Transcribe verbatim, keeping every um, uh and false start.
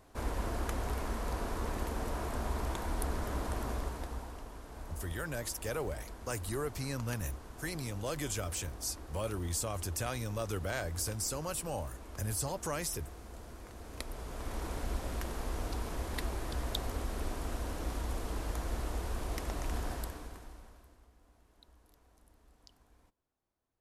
For your next getaway, like European linen, premium luggage options, buttery soft Italian leather bags, and so much more. And it's all priced at...